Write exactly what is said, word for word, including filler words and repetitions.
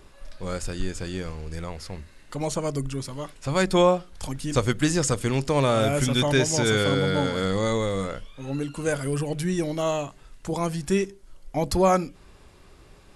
Ouais, ça y est, ça y est, on est là ensemble. Comment ça va, Doc Joe, ça va? Ça va et toi? Tranquille. Ça fait plaisir, ça fait longtemps la ouais, plume de test. Moment, euh... moment, ouais. Euh, ouais, ouais, ouais. On remet le couvert et aujourd'hui, on a pour invité Antoine